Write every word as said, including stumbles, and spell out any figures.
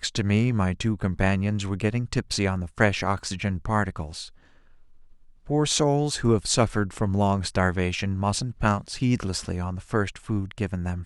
Next to me, my two companions were getting tipsy on the fresh oxygen particles. Poor souls who have suffered from long starvation mustn't pounce heedlessly on the first food given them.